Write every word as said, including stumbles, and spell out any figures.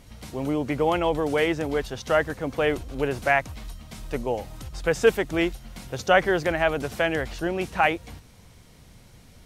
when we will be going over ways in which a striker can play with his back to goal. Specifically, the striker is going to have a defender extremely tight